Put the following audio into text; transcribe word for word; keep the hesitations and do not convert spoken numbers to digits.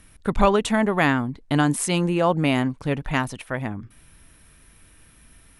Cropole turned around, and on seeing the old man, cleared a passage for him.